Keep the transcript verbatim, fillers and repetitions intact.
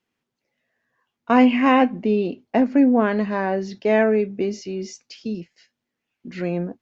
I had the "everyone has Gary Busey's teeth" dream.